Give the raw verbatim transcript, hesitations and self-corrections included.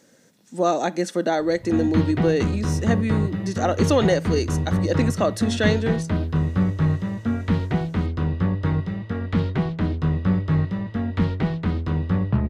well, I guess for directing the movie, but you have you, did, I don't, it's on Netflix. I forget, I think it's called Two Strangers.